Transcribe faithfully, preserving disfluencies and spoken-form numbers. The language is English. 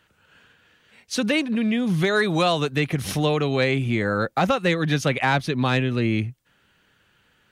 So they knew very well that they could float away here. I thought they were just like absentmindedly